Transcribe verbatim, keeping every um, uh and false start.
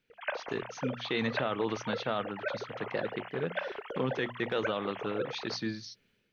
İşte sınıf şeyine çağırdı, odasına çağırdı bütün sınıftaki erkekleri. Sonra tek tek azarladı. İşte siz